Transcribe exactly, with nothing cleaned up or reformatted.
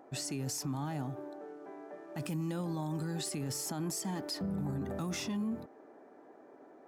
see a smile. I can no longer see a sunset or an ocean